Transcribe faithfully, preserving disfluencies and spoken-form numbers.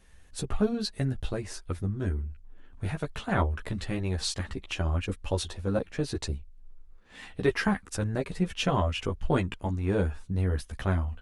Suppose in the place of the moon we have a cloud containing a static charge of positive electricity. It attracts a negative charge to a point on the Earth nearest the cloud.